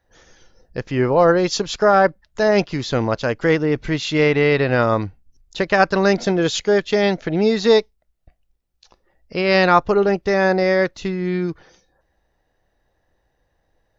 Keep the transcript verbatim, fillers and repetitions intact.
If you've already subscribed, thank you so much. I greatly appreciate it. And um, check out the links in the description for the music. And I'll put a link down there to